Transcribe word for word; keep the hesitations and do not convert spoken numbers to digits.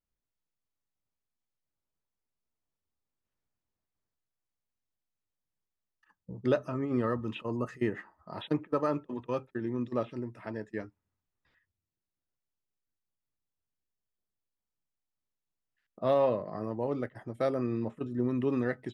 لا، امين يا رب، ان شاء الله خير. عشان كده بقى انت متوتر اليومين دول عشان الامتحانات يعني. اه، انا بقول لك احنا فعلا المفروض اليومين دول نركز